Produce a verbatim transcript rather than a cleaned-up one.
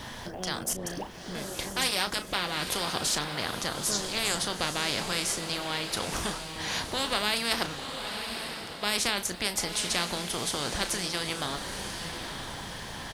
这样子。嗯，那也要跟爸爸做好商量，这样子，因为有时候爸爸也会是另外一种。不过爸爸因为很，爸爸一下子变成居家工作，所以他自己就已经忙。